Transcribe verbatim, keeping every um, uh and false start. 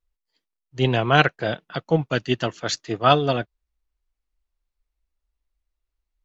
Dinamarca ha competit al Festival de la